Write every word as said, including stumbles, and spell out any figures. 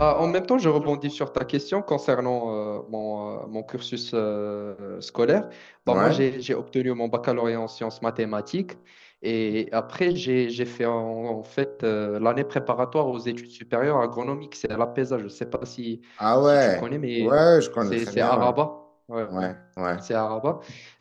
Ah, en même temps, je rebondis sur ta question concernant euh, mon, euh, mon cursus euh, scolaire. Bah, moi, Ouais. j'ai, j'ai obtenu mon baccalauréat en sciences mathématiques et après, j'ai, j'ai fait en, en fait euh, l'année préparatoire aux études supérieures agronomiques. C'est à l'APESA. Je ne sais pas si, Ah si tu ouais. connais, mais Ouais, je connais c'est, très c'est bien, à ouais. Rabat. Ouais, ouais. Ouais, ouais. C'est à Rabat.